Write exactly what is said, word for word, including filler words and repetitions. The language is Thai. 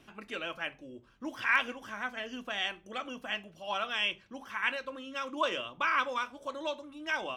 มันเกี่ยวอะไรกับแฟนกูลูกค้าคือลูกค้าแฟนคือแฟนกูรับมือแฟนกูพอแล้วไงลูกค้าเนี่ยต้องมีงี่เง่าด้วยเหรอบ้าปะวะทุกคนทั้งโลกต้องงี่เง่าเหรอ